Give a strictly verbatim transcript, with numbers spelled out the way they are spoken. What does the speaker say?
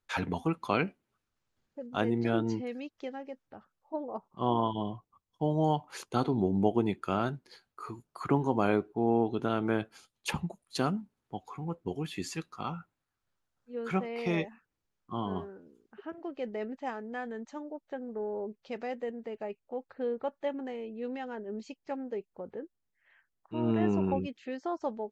잘 먹을걸? 근데 좀 아니면, 재밌긴 하겠다. 홍어. 어, 홍어, 나도 못 먹으니까, 그, 그런 거 말고, 그 다음에 청국장? 뭐 그런 것 먹을 수 있을까? 요새 그렇게, 어, 음, 한국에 냄새 안 나는 청국장도 개발된 데가 있고 그것 때문에 유명한 음식점도 있거든. 그래서 음, 거기 줄 서서